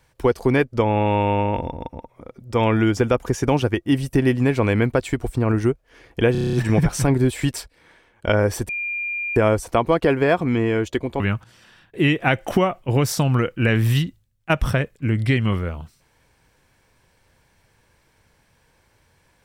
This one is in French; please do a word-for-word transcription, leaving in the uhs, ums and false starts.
Pour être honnête, dans, dans le Zelda précédent, j'avais évité les linettes, j'en avais même pas tué pour finir le jeu. Et là, j'ai dû m'en faire cinq de suite. Euh, c'était, c'était un peu un calvaire, mais euh, j'étais content. Bien. Et à quoi ressemble la vie après le game over ?